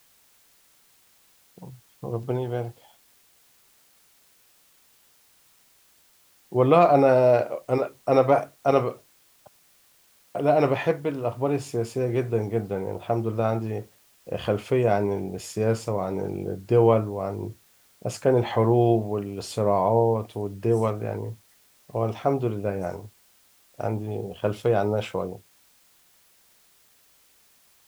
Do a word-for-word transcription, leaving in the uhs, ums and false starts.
ربنا يبارك. والله أنا أنا أنا ب أنا ب لأ، أنا باحب الأخبار السياسية جدًا، جدًا، يعني الحمد لله عندي خلفية عن السياسة وعن الدول وعن أسكان الحروب والصراعات والدول يعني، هو الحمد لله يعني، عندي خلفية عنها شوية.